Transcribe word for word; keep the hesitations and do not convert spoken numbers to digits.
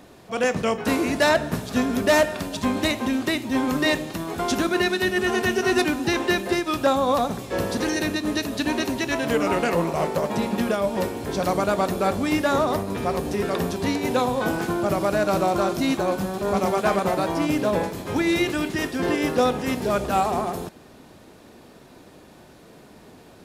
We do